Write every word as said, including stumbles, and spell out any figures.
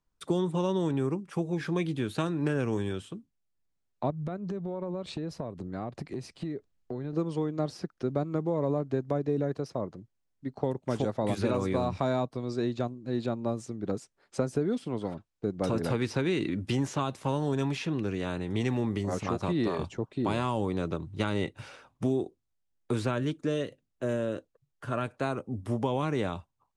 Gone falan oynuyorum. Çok hoşuma gidiyor. Sen neler oynuyorsun? Abi ben de bu aralar şeye sardım ya. Artık eski oynadığımız oyunlar sıktı. Ben de bu aralar Dead by Daylight'a sardım. Bir korkmaca Çok falan. güzel Biraz daha oyun. hayatımız heyecan heyecanlansın biraz. Sen seviyorsun o zaman Dead by Ta tabii Daylight. tabii bin saat falan oynamışımdır yani. Minimum bin Aa, saat çok iyi, hatta. çok iyi. Bayağı oynadım. Yani bu özellikle e, karakter Buba var ya.